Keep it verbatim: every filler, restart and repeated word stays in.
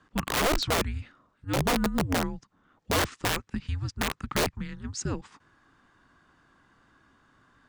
When all was ready, no one in the world would have thought that he was not the great man himself.